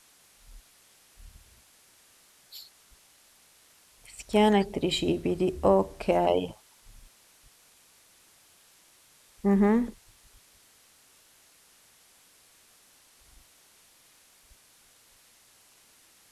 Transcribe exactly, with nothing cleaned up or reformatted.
Schiena e tricipiti, ok. Mhm.